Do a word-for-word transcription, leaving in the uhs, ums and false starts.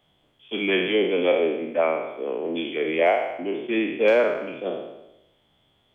sur les lieux de la résidence au Nigeria, le C I C R